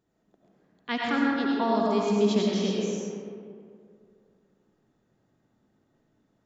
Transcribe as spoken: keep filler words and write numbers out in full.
I can't eat all of this fish and chips.